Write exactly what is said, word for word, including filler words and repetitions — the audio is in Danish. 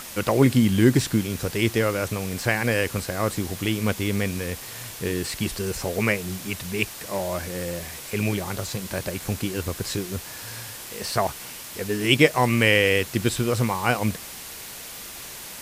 Jeg vil dårligt give lykkeskylden for det. Det har været sådan nogle interne konservative problemer, det men øh, skiftede formand i et væk og øh, alle mulige andre ting, der, der ikke fungerede for partiet. Så jeg ved ikke, om øh, det betyder så meget, om